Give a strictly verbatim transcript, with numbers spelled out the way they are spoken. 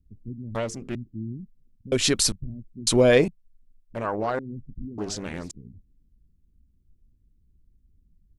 hasn't been seen. No ships have passed this way, and our wireless appeal isn't answered.